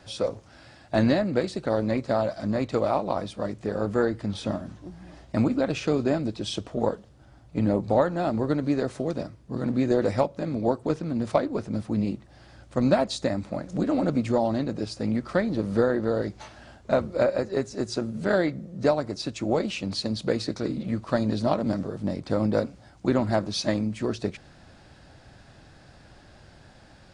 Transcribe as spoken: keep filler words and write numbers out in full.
So, and then basically our NATO, our NATO allies right there are very concerned. Mm-hmm. And we've got to show them that to support, you know, bar none, we're going to be there for them. We're going to be there to help them and work with them and to fight with them if we need. From that standpoint, we don't want to be drawn into this thing. Ukraine's a very, very, uh, uh, it's, it's a very delicate situation since basically Ukraine is not a member of NATO and that we don't have the same jurisdiction.